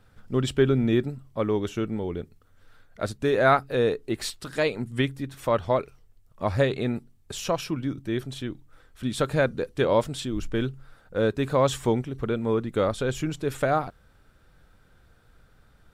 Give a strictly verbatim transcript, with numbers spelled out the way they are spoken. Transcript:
Nu har de spillet nitten og lukket sytten mål ind. Altså, det er øh, ekstremt vigtigt for et hold at have en så solid defensiv, fordi så kan det, det offensive spil, øh, det kan også funkle på den måde, de gør. Så jeg synes, det er fair.